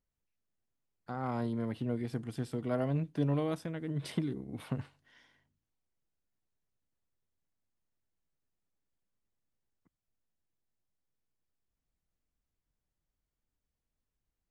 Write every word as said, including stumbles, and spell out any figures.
Ah, y me imagino que ese proceso claramente no lo hacen acá en Chile.